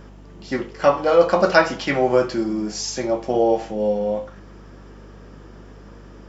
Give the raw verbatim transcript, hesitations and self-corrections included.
he would come there were a couple times he came over to Singapore for